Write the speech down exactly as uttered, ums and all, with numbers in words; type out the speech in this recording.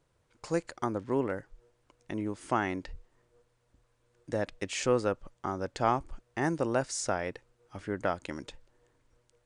Click on the ruler and you'll find that it shows up on the top and the left side of your document.